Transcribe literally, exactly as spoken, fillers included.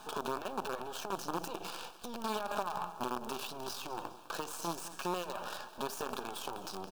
notre domaine de la notion d'utilité. Il n'y a pas de définition précise, claire de cette notion d'utilité.